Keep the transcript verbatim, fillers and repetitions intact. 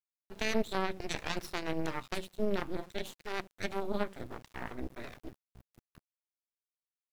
Dann sollten die einzelnen Nachrichten nach Möglichkeit wiederholt übertragen werden.